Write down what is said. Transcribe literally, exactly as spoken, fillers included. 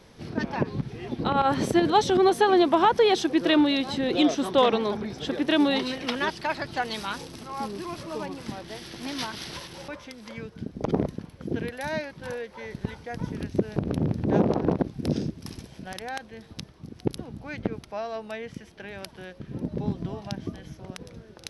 А серед вашого населення багато є, що підтримують іншу сторону? Що підтримують? У нас, кажеться, нема. Ну, а взрослого нема, да? Нема. Очень б'ють. Стріляють, летять через снаряди. Ну, кое-где упало, у моей сестры вот полдома снесло.